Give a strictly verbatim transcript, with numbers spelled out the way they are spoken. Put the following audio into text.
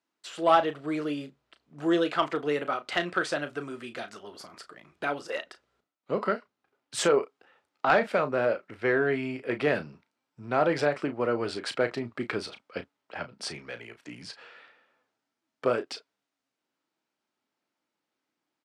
slotted really, really comfortably at about ten percent of the movie Godzilla was on screen. That was it. Okay. So I found that very, again, not exactly what I was expecting because I haven't seen many of these. But